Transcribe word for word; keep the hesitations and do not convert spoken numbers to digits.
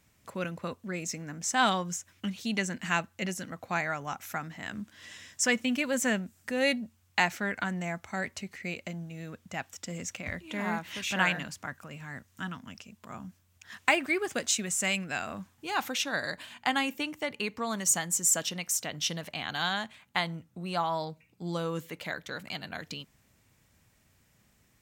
quote unquote raising themselves, and he doesn't have, it doesn't require a lot from him. So I think it was a good effort on their part to create a new depth to his character. Yeah, for sure. But I know Sparkly Heart. I don't like April. I agree with what she was saying, though. Yeah, for sure. And I think that April, in a sense, is such an extension of Anna, and we all loathe the character of Anna Nardini.